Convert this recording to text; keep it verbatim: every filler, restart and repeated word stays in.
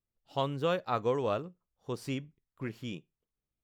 সঞ্জয় আগৰৱাল, সচিব, কৃষি